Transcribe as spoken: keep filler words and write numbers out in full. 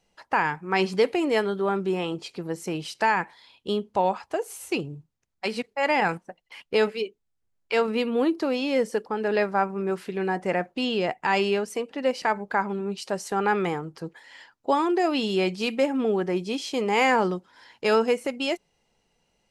Tá, mas dependendo do ambiente que você está, importa sim. Faz diferença. Eu vi, eu vi muito isso quando eu levava o meu filho na terapia, aí eu sempre deixava o carro num estacionamento. Quando eu ia de bermuda e de chinelo, eu recebia.